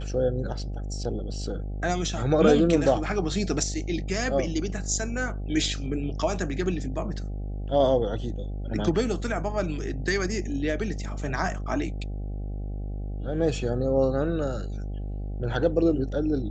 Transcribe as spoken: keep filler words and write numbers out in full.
شويه مين احسن تحت السله، بس انا مش هم قريبين من بعض حاجه بسيطه، بس الجاب أوه. اللي بين تحت السله مش من مقارنه بالجاب اللي في البارامتر. اه اه اكيد. اه الكوبي لو طلع بره الدايره دي الليابيلتي حرفيا عائق عليك. اه ماشي، يعني هو كمان من الحاجات برضه اللي بتقلل